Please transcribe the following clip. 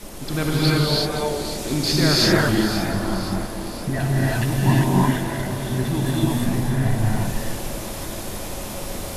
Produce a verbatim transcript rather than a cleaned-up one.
En toen hebben ze zelfs een ster geserveerd. Ja, ja.